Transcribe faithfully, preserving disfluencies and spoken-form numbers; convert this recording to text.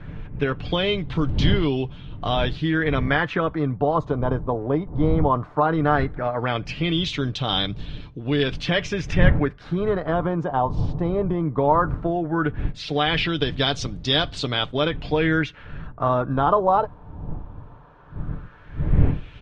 They're playing Purdue uh, here in a matchup in Boston. That is the late game on Friday night uh, around ten Eastern time, with Texas Tech with Keenan Evans, outstanding guard, forward, slasher. They've got some depth, some athletic players. Uh, not a lot.